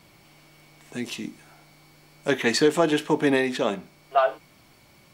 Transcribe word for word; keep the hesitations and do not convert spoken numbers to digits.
Thank you. Okay, so if I just pop in any time? No.